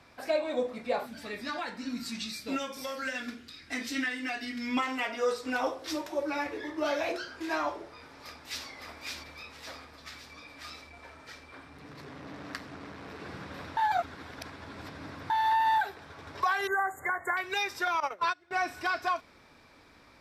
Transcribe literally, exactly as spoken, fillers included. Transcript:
Est-ce que vous avez pris à foot for the now I deal with you just no problem. And you know you know the man at the house now. No problem. They go do it right now. Virus Scatter Nation! Agnes Scatter!